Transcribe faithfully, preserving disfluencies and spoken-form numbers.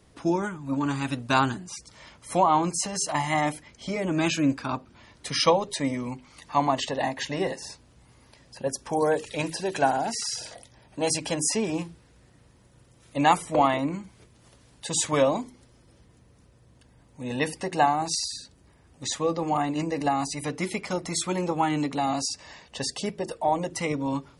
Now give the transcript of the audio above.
pour, we want to have it balanced. Four ounces I have here in a measuring cup to show to you how much that actually is. So let's pour it into the glass. And as you can see, enough wine to swill. We lift the glass, we swill the wine in the glass. If you have difficulty swilling the wine in the glass, just keep it on the table